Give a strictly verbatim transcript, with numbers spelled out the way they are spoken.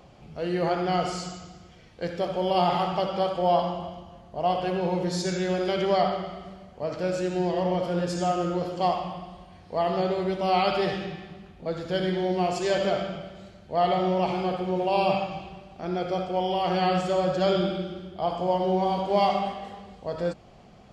أيها الناس، اتقوا الله حق التقوى وراقبوه في السر والنجوى، والتزموا عروة الإسلام الوثقى، واعملوا بطاعته واجتنبوا معصيته. واعلموا رحمكم الله أن تقوى الله عز وجل أقوم وأقوى.